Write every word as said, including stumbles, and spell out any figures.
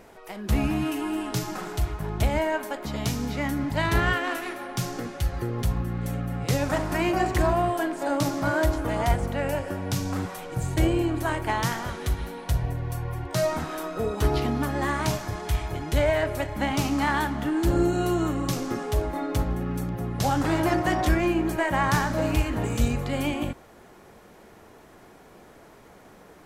And be ever changing time. Everything is going so much faster. It seems like I'm watching my life and everything I do, wondering if the dreams that I believed in